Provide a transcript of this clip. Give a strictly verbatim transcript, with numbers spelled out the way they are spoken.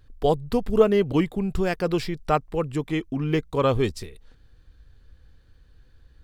পদ্ম পুরাণে বৈকুণ্ঠ একাদশীর তাৎপর্যকে উল্লেখ করা হয়েছে।